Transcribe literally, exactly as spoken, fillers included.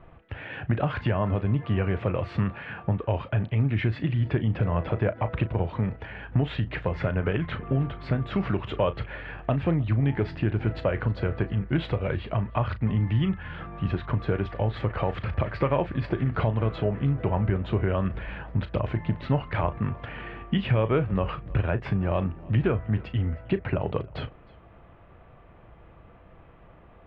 Mit acht Jahren hat er Nigeria verlassen und auch ein englisches Elite-Internat hat er abgebrochen. Musik war seine Welt und sein Zufluchtsort. Anfang Juni gastiert er für zwei Konzerte in Österreich, am achten in Wien. Dieses Konzert ist ausverkauft. Tags darauf ist er im Konradsdom in Dornbirn zu hören und dafür gibt's noch Karten. Ich habe nach dreizehn Jahren wieder mit ihm geplaudert.